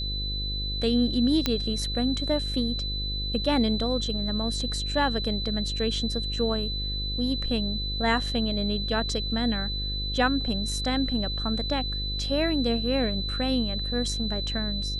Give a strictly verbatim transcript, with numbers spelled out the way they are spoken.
They immediately sprang to their feet, again indulging in the most extravagant demonstrations of joy, weeping, laughing in an idiotic manner, jumping, stamping upon the deck, tearing their hair and praying and cursing by turns.